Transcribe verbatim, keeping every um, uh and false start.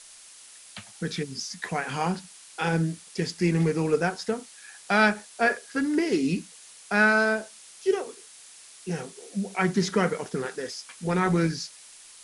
which is quite hard. Um, just dealing with all of that stuff. Uh, uh, for me, uh, you know, you know, I describe it often like this. When I was